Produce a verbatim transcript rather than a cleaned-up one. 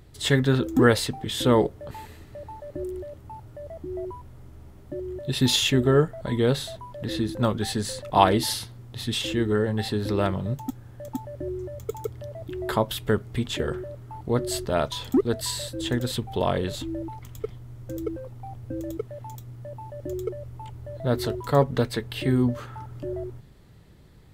check the recipe. So this is sugar, I guess. This is no, this is ice. This is sugar, and this is lemon. Cups per pitcher. What's that? Let's check the supplies. That's a cup, that's a cube.